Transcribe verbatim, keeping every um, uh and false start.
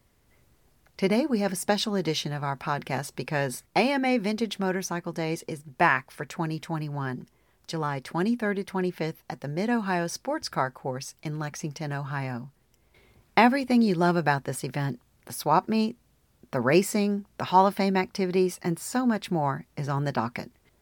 Today we have a special edition of our podcast because A M A Vintage Motorcycle Days is back for twenty twenty-one, July twenty-third to twenty-fifth at the Mid-Ohio Sports Car Course in Lexington, Ohio. Everything you love about this event, the swap meet, the racing, the Hall of Fame activities, and so much more is on the docket.